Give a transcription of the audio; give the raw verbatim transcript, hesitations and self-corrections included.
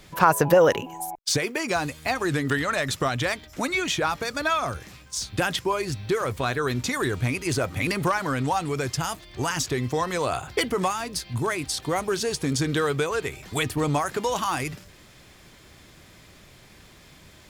possibilities. Save big on everything for your next project when you shop at Menards. Dutch Boys Durafighter Interior Paint is a paint and primer in one with a tough, lasting formula. It provides great scrub resistance and durability with remarkable hide